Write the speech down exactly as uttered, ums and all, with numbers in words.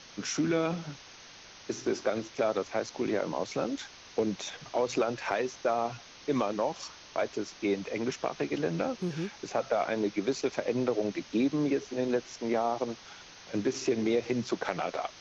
Und Schüler ist es ganz klar das Highschool-Jahr im Ausland. Und Ausland heißt da immer noch weitestgehend englischsprachige Länder. Mhm. Es hat da eine gewisse Veränderung gegeben jetzt in den letzten Jahren, ein bisschen mehr hin zu Kanada.